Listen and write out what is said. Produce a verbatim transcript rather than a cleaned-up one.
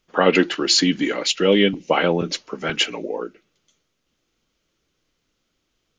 project to receive the Australian Violence Prevention Award.